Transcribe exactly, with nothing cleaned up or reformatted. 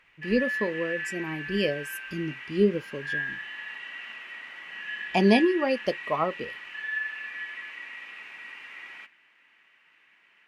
beautiful words and ideas in the beautiful journal. And then you write the garbage.